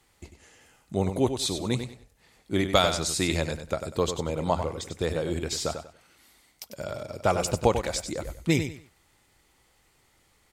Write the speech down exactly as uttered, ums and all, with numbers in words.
mun kutsuuni ylipäänsä siihen, että, että olisiko meidän mahdollista tehdä yhdessä ää, tällaista podcastia. Niin.